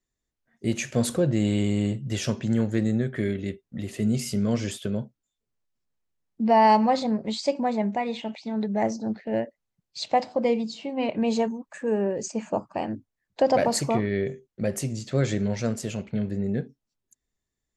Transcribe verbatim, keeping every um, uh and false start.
Et tu penses quoi des, des champignons vénéneux que les, les phénix ils mangent justement? Bah, moi, j'aime, je sais que moi, j'aime pas les champignons de base, donc euh, j'ai pas trop d'avis dessus, mais, mais j'avoue que c'est fort quand même. Toi, t'en Bah, tu penses sais quoi? que, bah, tu sais que dis-toi, j'ai mangé un de ces champignons vénéneux.